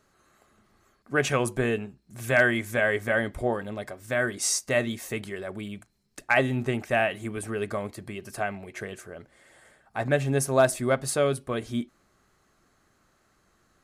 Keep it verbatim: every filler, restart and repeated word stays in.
Rich Hill's been very, very, very important and like a very steady figure that we, I didn't think that he was really going to be at the time when we traded for him. I've mentioned this the last few episodes, but he